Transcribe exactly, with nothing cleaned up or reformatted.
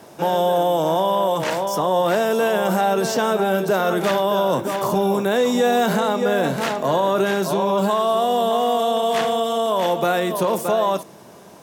ما سائل هر شب درگاه، خونه همه آرزوها، بیت و فاطمه